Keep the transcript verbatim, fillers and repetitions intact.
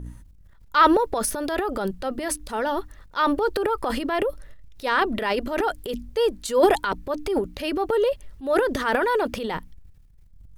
ଆମ ପସନ୍ଦର ଗନ୍ତବ୍ୟସ୍ଥଳ ଆମ୍ବତୁର କହିବାରୁ କ୍ୟାବ୍ ଡ୍ରାଇଭର ଏତେ ଜୋର୍ ଆପତ୍ତି ଉଠେଇବ ବୋଲି ମୋର ଧାରଣା ନଥିଲା।